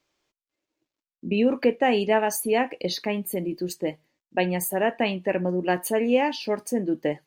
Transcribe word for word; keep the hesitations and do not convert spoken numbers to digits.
Bihurketa irabaziak eskaintzen dituzte, baina zarata intermodulatzailea sortzen dute.